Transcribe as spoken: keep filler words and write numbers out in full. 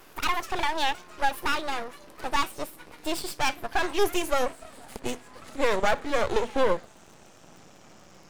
I don't want you coming out here with a snotty nose, because that's just disrespectful. Come use these little, these, here, wipe your lip, here.